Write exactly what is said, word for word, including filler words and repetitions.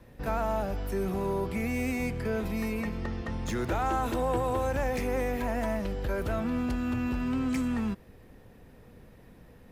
मुलाकात होगी कभी, जुदा हो रहे हैं कदम।